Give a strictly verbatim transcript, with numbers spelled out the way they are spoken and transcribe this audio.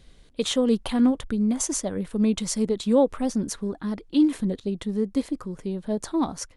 It surely cannot be necessary for me to say that your presence will add infinitely to the difficulty of her task.